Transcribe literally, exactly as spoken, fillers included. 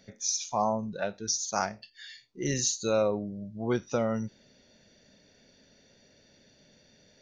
found at the site is the Wythern